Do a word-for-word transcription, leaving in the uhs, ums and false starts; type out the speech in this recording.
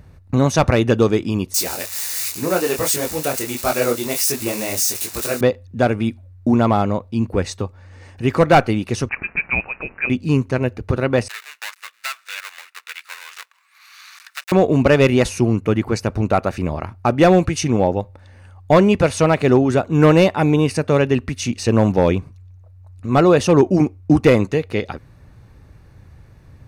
non saprei da dove iniziare. In una delle prossime puntate vi parlerò di NextDNS, che potrebbe darvi una mano in questo. Ricordatevi che soprattutto internet potrebbe essere un posto davvero molto pericoloso. Facciamo un breve riassunto di questa puntata finora. Abbiamo un P C nuovo. Ogni persona che lo usa non è amministratore del P C se non voi, ma lo è solo un utente che